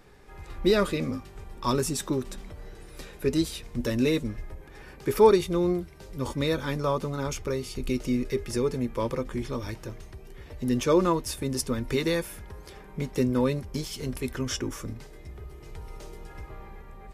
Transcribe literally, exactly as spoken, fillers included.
Wie auch immer, alles ist gut. Für dich und dein Leben. Bevor ich nun noch mehr Einladungen ausspreche, geht die Episode mit Barbara Küchler weiter. In den Shownotes findest du ein P D F mit den neuen Ich-Entwicklungsstufen.